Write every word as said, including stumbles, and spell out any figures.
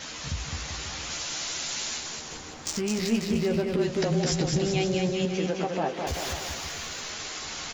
Свяжи себя готовить к тому, чтобы меня не дети закопать.